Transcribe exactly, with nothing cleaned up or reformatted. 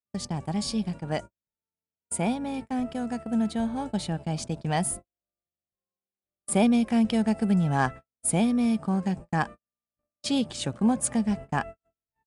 とした新しい学部、生命環境学部の情報をご紹介していきます。生命環境学部には、生命工学科、地域食物科学科、